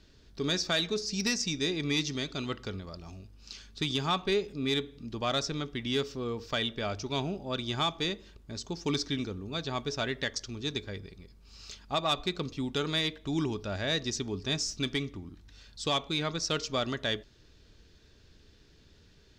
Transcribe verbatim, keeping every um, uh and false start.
तो मैं इस फाइल को सीधे सीधे इमेज में कन्वर्ट करने वाला हूँ। तो यहाँ पे मेरे दोबारा से मैं पीडीएफ फाइल पे आ चुका हूँ और यहाँ पे मैं इसको फुल स्क्रीन कर लूँगा जहाँ पे सारे टेक्स्ट मुझे दिखाई देंगे। अब आपके कंप्यूटर में एक टूल होता है जिसे बोलते हैं स्निपिंग टूल। सो आपको यहाँ पे सर्च बार में टाइप